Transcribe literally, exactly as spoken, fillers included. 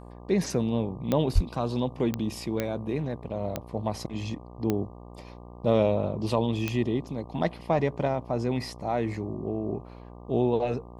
pensando, não, se no caso não proibisse o E A D, né, para formação de, do, da, dos alunos de direito, né, como é que eu faria para fazer um estágio ou, ou